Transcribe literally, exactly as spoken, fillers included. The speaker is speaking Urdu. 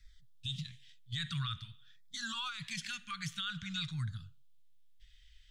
ٹھیک ہے, یہ توڑا. تو یہ لا ہے کس کا؟ پاکستان پینل کوڈ کا.